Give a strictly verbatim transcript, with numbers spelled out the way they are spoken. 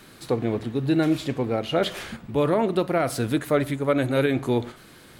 stopniowo, tylko dynamicznie pogarszać, bo rąk do pracy wykwalifikowanych na rynku